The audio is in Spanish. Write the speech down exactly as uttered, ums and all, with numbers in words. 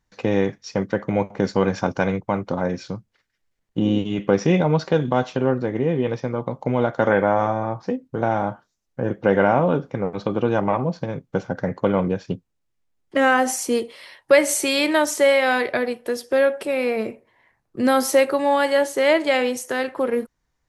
que siempre como que sobresaltan en cuanto a eso. Y pues sí, digamos que el bachelor degree viene siendo co- como la carrera, sí, la, el pregrado, el que nosotros llamamos, eh, pues acá en Colombia, sí. Ah, sí, pues sí, no sé, ahor- ahorita espero que, no sé cómo vaya a ser, ya he visto el currículum